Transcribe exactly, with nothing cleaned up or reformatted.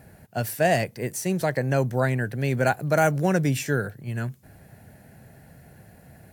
effect, it seems like a no-brainer to me, but I, but I want to be sure, you know?